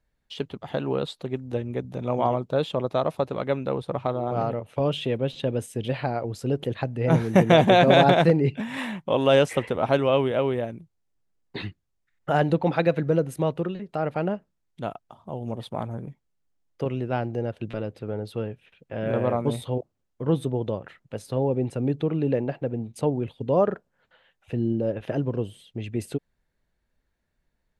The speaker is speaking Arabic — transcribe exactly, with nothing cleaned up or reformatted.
الش بتبقى حلوة يا اسطى جدا جدا، لو ما عملتهاش ولا تعرفها تبقى جامدة أوي صراحة ما يعني. اعرفهاش يا باشا، بس الريحة وصلت لي لحد هنا من دلوقتي، انت وقعتني. والله يا اسطى بتبقى حلوة أوي أوي يعني. عندكم حاجة في البلد اسمها تورلي، تعرف عنها؟ لا، أول مرة أسمع عنها دي. تورلي ده عندنا في البلد في بني سويف. ده عبارة آه عن بص، إيه؟ هو رز بخضار، بس هو بنسميه تورلي لان احنا بنسوي الخضار في ال... في قلب الرز، مش بيستوي